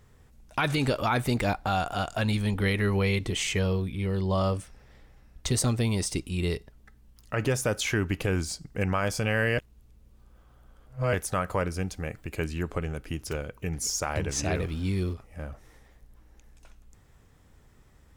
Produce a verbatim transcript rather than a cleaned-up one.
I think I think a, a, a, an even greater way to show your love to something is to eat it. I guess that's true, because in my scenario, it's not quite as intimate because you're putting the pizza inside, inside of you. Inside of you. Yeah.